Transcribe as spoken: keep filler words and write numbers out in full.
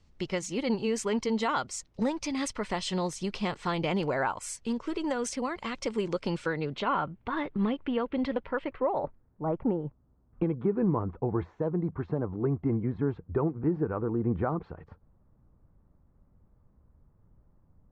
Because you didn't use LinkedIn Jobs. LinkedIn has professionals you can't find anywhere else, including those who aren't actively looking for a new job, but might be open to the perfect role, like me. In a given month, over seventy percent of LinkedIn users don't visit other leading job sites.